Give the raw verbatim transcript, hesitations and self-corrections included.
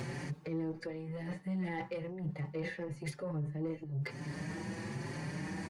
En la actualidad de la ermita es Francisco González Luque.